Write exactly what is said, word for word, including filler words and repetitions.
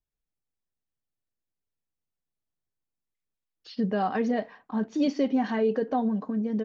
是的，而且啊，记忆碎片还有一个《盗梦空间》的